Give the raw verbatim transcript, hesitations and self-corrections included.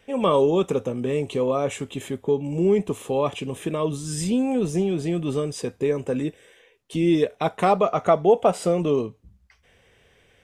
E uma outra também que eu acho que ficou muito forte no finalzinhozinhozinho dos anos setenta ali, que acaba, acabou passando